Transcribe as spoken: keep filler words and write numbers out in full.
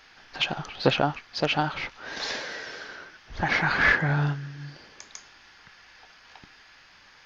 Ça charge, ça charge, ça charge. Ça charge. Euh...